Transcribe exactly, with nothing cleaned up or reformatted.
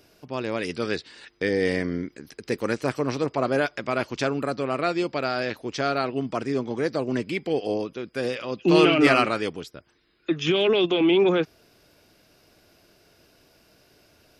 Vale, vale. Entonces, eh, te conectas con nosotros para ver, para escuchar un rato la radio, para escuchar algún partido en concreto, algún equipo, o, te, o todo no, el día no. la radio puesta. Yo los domingos